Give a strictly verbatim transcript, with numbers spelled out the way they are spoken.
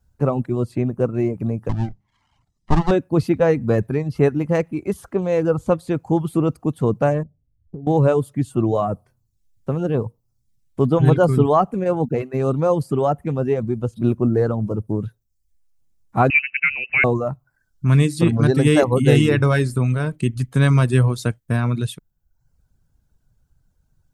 रहा हूँ कि वो सीन कर रही है कि नहीं कर रही। और वो एक कोशी का एक बेहतरीन शेर लिखा है कि इश्क में अगर सबसे खूबसूरत कुछ होता है तो वो है उसकी शुरुआत। समझ रहे हो? तो जो मजा बिल्कुल। शुरुआत में है वो कहीं नहीं, और मैं उस शुरुआत के मजे अभी बस बिल्कुल ले रहा हूँ भरपूर। आगे होगा मनीष जी, पर मैं मुझे तो लगता है हो यही यही जाएगी। एडवाइस दूंगा कि जितने मजे हो सकते हैं मतलब